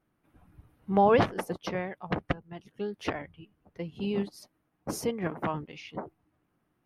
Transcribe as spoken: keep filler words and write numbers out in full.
Morris is the chair of the medical charity, the Hughes Syndrome Foundation.